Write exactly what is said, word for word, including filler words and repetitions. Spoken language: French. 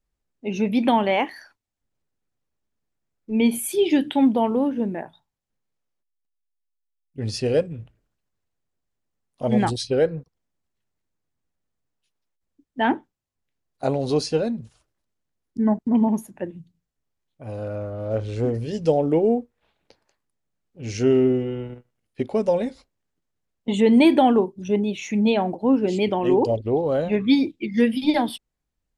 Je vis dans l'air, mais si je tombe dans l'eau, je meurs. Une sirène? Alonso Non. Sirène? Hein? Alonso Sirène? Non, non, non, c'est pas lui. Euh, je vis dans l'eau. Je fais quoi dans l'air? Je nais dans l'eau. Je nais, je suis née en gros, je Je nais suis dans né l'eau. dans l'eau, ouais. Je vis, je vis ensuite.